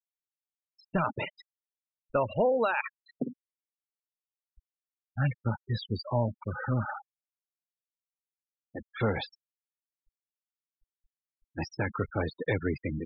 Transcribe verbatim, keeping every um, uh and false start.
Stop it. The whole act. I thought this was all for her. At first, I sacrificed everything to